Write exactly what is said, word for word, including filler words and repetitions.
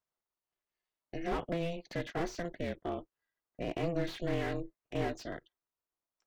"And help me to trust in people," the Englishman answered.